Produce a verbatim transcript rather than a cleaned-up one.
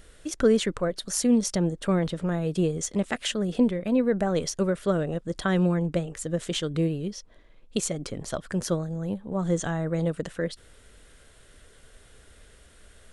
These police reports will soon stem the torrent of my ideas and effectually hinder any rebellious overflowing of the time-worn banks of official duties, he said to himself consolingly, while his eye ran over the first